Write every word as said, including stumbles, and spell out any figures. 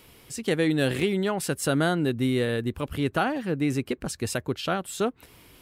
Je sais qu'il y avait une réunion cette semaine des, euh, des propriétaires des équipes parce que ça coûte cher, tout ça.